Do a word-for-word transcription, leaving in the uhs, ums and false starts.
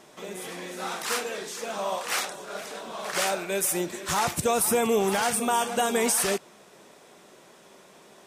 در رسین هفت آسمون از مقدمش